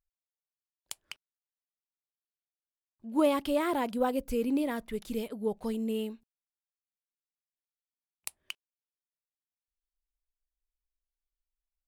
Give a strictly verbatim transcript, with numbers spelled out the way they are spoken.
Nguo yake ya rangi wa gĩtĩri nĩ ĩratuĩkire guoko-inĩ.